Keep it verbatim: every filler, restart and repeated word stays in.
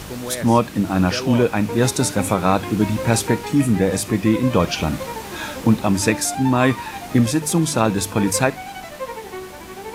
Mord in einer Schule ein erstes Referat über die Perspektiven der S P D in Deutschland. Und am sechsten Mai im Sitzungssaal des Polizei